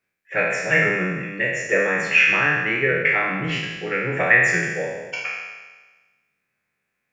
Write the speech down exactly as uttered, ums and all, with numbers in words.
Verzweigungen im Netz der meist schmalen Wege kamen nicht oder nur vereinzelt vor.